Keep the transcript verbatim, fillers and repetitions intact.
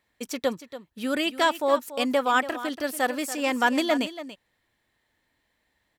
ിച്ചിട്ടും Eureka Forbes എന്റെ water filter service ചെയ്യാൻ വന്നില്ലെന്നേ.